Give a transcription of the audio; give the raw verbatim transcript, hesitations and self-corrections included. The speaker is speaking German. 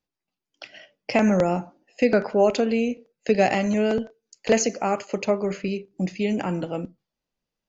Camera, Figure Quarterly, Figure Annual, Classic Art Photography und vielen anderen.